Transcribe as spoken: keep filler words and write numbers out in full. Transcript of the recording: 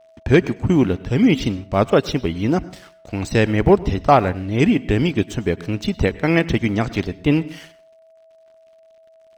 벽이 구유를 더미신 바주아 친구이나 공세 매볼 대다라 내리 더미게 준비 긍지 대강의 제균 약지를 띤